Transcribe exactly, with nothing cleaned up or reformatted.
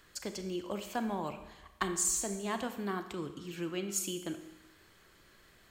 gyda ni wrth y môr a'n syniad ofnadw i rywun sydd yn